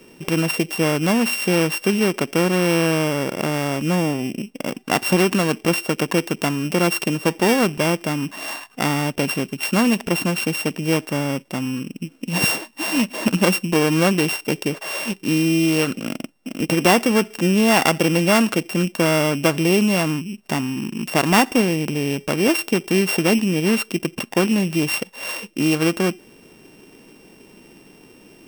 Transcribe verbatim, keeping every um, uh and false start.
приносить новости в студию, которые, ну, абсолютно вот просто какой-то там дурацкий инфоповод, да, там, опять же, это чиновник, проснувшийся где-то, там, у нас было много из таких, и когда ты вот не обременен каким-то давлением там формата или повестки, ты всегда генерируешь какие-то прикольные вещи, и вот это вот